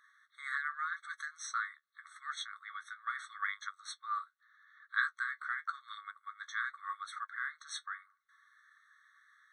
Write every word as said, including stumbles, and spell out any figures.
He had arrived within sight, and fortunately within rifle range of the spot, at that critical moment when the Jaguar was preparing to spring.